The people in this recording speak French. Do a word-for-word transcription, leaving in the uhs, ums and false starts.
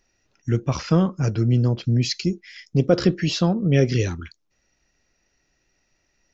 Le parfum, à dominante musquée, n'est pas très puissant mais agréable.